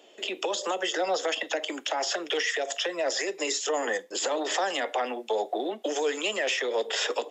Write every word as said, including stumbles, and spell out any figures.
Wielki Post ma być dla nas właśnie takim czasem doświadczenia z jednej strony zaufania Panu Bogu, uwolnienia się od, od